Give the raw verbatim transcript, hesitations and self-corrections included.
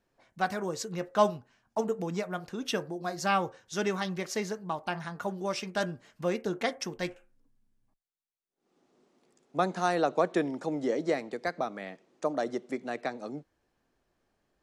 Và theo đuổi sự nghiệp công, ông được bổ nhiệm làm Thứ trưởng Bộ Ngoại giao rồi điều hành việc xây dựng Bảo tàng Hàng không Washington với tư cách chủ tịch. Mang thai là quá trình không dễ dàng cho các bà mẹ. Trong đại dịch, việc này càng ẩn